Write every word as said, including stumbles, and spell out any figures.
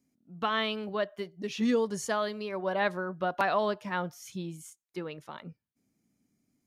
buying what the, the Shield is selling me or whatever, but by all accounts, he's doing fine.